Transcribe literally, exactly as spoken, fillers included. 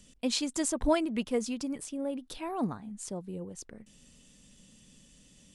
And she's disappointed because you didn't see Lady Caroline, Sylvia whispered.